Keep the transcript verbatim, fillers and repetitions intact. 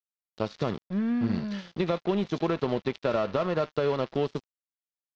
確かに。ううん。ん。で、学校にチョコレート持ってきたらダメだったような校則